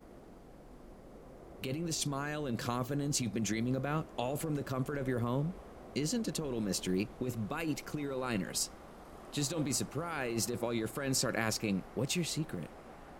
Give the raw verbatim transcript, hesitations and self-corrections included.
Getting the smile and confidence you've been dreaming about, all from the comfort of your home, isn't a total mystery with Byte clear aligners. Just don't be surprised if all your friends start asking, what's your secret?